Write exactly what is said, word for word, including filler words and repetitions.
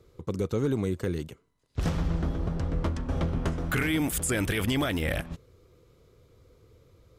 подготовили мои коллеги. Крым в центре внимания.